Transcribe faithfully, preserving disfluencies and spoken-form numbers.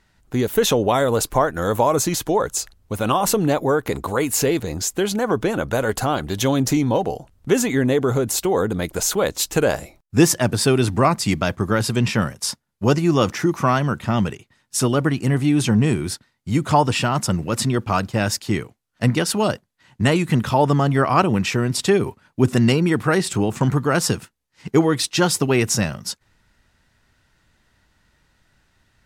the official wireless partner of Odyssey Sports. With an awesome network and great savings, there's never been a better time to join T-Mobile. Visit your neighborhood store to make the switch today. This episode is brought to you by Progressive Insurance. Whether you love true crime or comedy, celebrity interviews or news, you call the shots on what's in your podcast queue. And guess what? Now you can call them on your auto insurance too, with the Name Your Price tool from Progressive. It works just the way it sounds.